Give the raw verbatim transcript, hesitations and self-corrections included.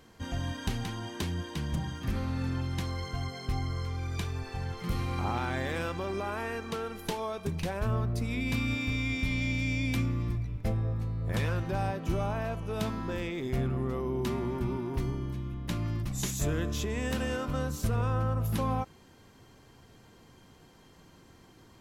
I am a lineman for the county, and I drive the main road, searching in the sun for